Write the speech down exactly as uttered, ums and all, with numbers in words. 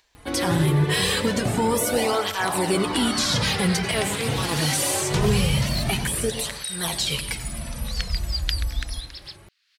Time, with the force we all have within each and every one of us, with Exit Magic.